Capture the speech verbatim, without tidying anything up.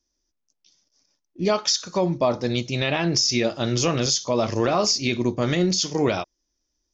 Llocs que comporten itinerància en zones escolars rurals i agrupaments rurals.